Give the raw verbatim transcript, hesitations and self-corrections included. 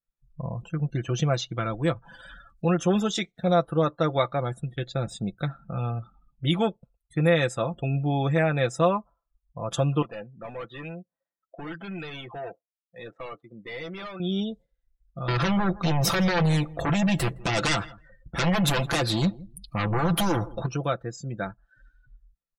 어, 출근길 조심하시기 바라고요. 오늘 좋은 소식 하나 들어왔다고 아까 말씀드렸지 않았습니까? 어, 미국 근해에서 동부 해안에서 어, 전도된 넘어진 골든레이호에서 지금 네 명이 어, 한국인 선원이 고립이 됐다가 방금 전까지 어, 모두 구조가 됐습니다.